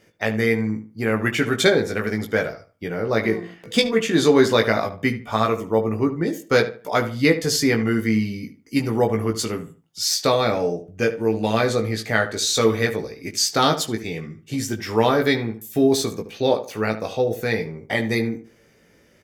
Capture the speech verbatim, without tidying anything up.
And then, you know, Richard returns and everything's better, you know, like it, King Richard is always like a, a big part of the Robin Hood myth, but I've yet to see a movie in the Robin Hood sort of style that relies on his character so heavily. It starts with him. He's the driving force of the plot throughout the whole thing. And then